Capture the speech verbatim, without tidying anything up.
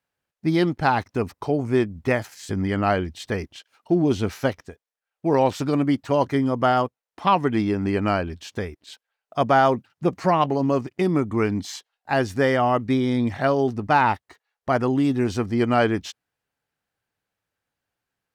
the impact of COVID deaths in the United States, who was affected. We're also going to be talking about poverty in the United States, about the problem of immigrants as they are being held back by the leaders of the United States.